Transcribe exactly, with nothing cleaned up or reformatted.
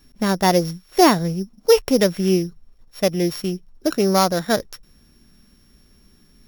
"Now that is very wicked of you," said Lucy, looking rather hurt.